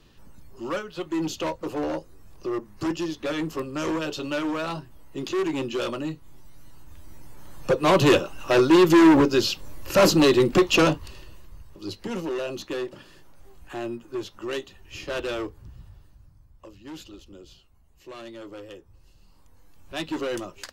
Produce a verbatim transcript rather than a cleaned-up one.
Roads have been stopped before. There are bridges going from nowhere to nowhere, including in Germany. But not here. I leave you with this fascinating picture of this beautiful landscape and this great shadow of uselessness flying overhead. Thank you very much.